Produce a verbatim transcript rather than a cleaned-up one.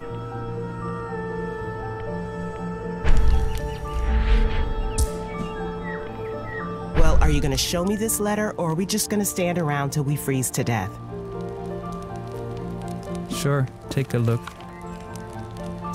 Well, are you gonna show me this letter, or are we just gonna stand around till we freeze to death? Sure, take a look.